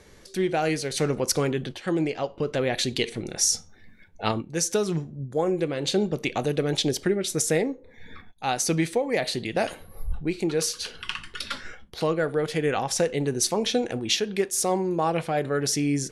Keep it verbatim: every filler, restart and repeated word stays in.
Three values are sort of what's going to determine the output that we actually get from this. Um, this does one dimension, but the other dimension is pretty much the same. Uh, so before we actually do that, we can just plug our rotated offset into this function, and we should get some modified vertices